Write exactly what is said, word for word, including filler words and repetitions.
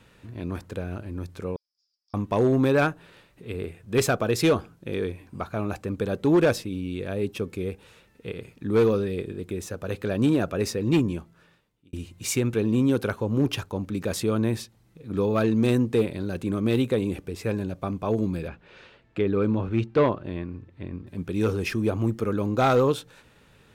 en, nuestra, en nuestro pampa húmeda, eh, desapareció. Eh, bajaron las temperaturas y ha hecho que eh, luego de, de que desaparezca la niña aparece el niño. Y, y siempre el niño trajo muchas complicaciones globalmente en Latinoamérica y en especial en la pampa húmeda, que lo hemos visto en, en, en periodos de lluvias muy prolongados,